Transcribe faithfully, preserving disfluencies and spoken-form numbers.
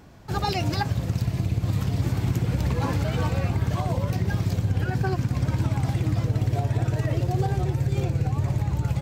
Kabalik nila.